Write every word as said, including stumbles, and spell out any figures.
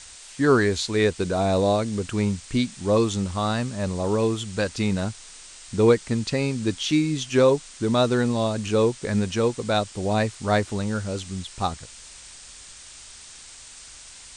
furiously at the dialogue between Pete Rosenheim and La Rose Bettina, though it contained the cheese joke, the mother-in-law joke, and the joke about the wife rifling her husband's pocket.